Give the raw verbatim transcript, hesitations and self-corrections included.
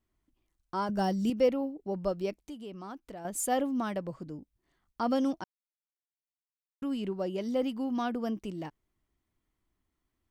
ಆಗ ಲಿಬೆರೋ ಒಬ್ಬ ವ್ಯಕ್ತಿಗೆ ಮಾತ್ರ ಸರ್ವ್ ಮಾಡಬಹುದು, ಅವನು ಅದನ್ನು ಇರುವ ಎಲ್ಲರಿಗೂ ಮಾಡುವಂತಿಲ್ಲ.